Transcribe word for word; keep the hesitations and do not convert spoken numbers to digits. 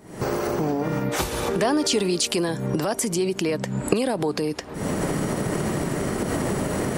Дана Червичкина, двадцать девять лет, не работает.